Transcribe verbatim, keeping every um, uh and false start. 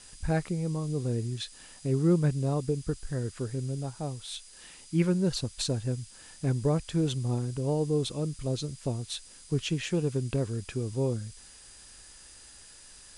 packing among the ladies, a room had now been prepared for him in the house. Even this upset him, and brought to his mind all those unpleasant thoughts which he should have endeavoured to avoid.